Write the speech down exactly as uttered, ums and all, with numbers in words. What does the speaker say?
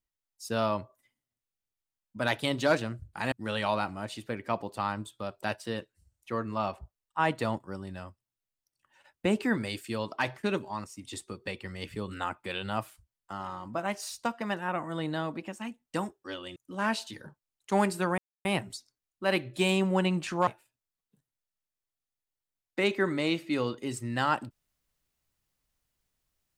So, but I can't judge him. I didn't really all that much. He's played a couple times, but that's it. Jordan Love, I don't really know. Baker Mayfield, I could have honestly just put Baker Mayfield not good enough. Um, but I stuck him in I don't really know because I don't really. Last year, joins the Rams, led a game-winning drive. Baker Mayfield is not